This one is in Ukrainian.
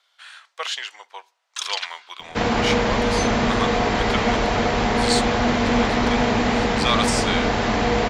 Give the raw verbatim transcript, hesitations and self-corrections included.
Перш ніж ми з вами будемо прощатися, нагадую, підтримати ЗСУ, допомогти. Зараз це